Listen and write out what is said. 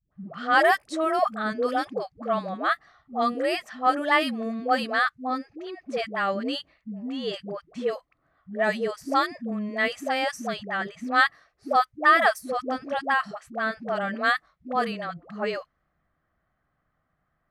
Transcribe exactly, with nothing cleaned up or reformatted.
भारत छोडो आन्दोलनको क्रममा अङ्ग्रेजहरूलाई मुम्बईमा अन्तिम चेतावनी दिइएको थियो र यो सन् उन्नाइस सय सैँतालिसमा सत्ता र स्वतन्त्रता हस्तान्तरणमा परिणत भयो।